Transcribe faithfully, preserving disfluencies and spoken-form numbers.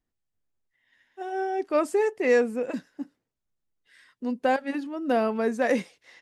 Ah, com certeza. Não tá mesmo não, mas aí